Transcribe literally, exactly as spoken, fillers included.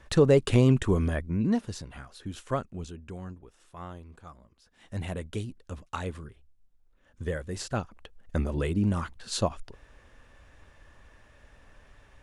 till they came to a magnificent house whose front was adorned with fine columns and had a gate of ivory. There they stopped, and the lady knocked softly.